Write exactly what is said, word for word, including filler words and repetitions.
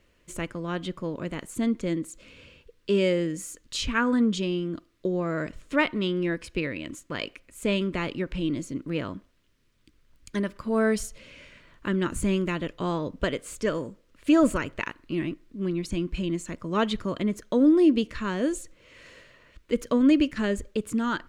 psychological or that sentence is challenging or threatening your experience, like saying that your pain isn't real. And of course, I'm not saying that at all, but it still feels like that, you know, when you're saying pain is psychological. And it's only because it's only because it's not